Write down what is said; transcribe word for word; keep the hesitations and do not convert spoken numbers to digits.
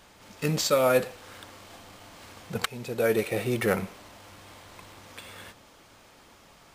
inside the pentadodecahedron.